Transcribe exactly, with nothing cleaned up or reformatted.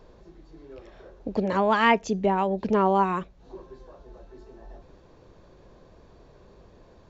угнала тебя угнала